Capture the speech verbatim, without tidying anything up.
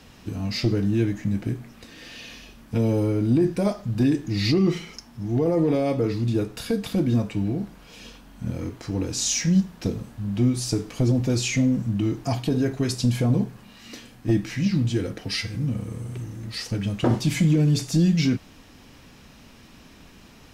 un chevalier avec une épée. Euh, l'état des jeux. Voilà, voilà, bah, je vous dis à très très bientôt euh, pour la suite de cette présentation de Arcadia Quest Inferno. Et puis je vous dis à la prochaine. Euh, je ferai bientôt un petit figurinistique.